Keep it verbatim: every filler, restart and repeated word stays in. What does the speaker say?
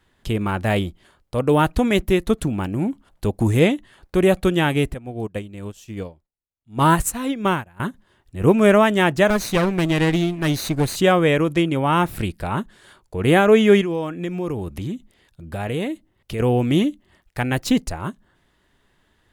kĩmathai tondũ wa tũmĩtĩ tũtumanu tũkuhĩ tũrĩa tũnyagĩte mũgũnda-inĩ ũcio. Maasai Mara nĩ rumwe rwa nyanjara cia ũmenyereri na icigo cia werũ thĩinĩ wa Afrika kũrĩa rũiyũirwo nĩ mũrũthi, ngarĩ, kĩrũmi kana cheetah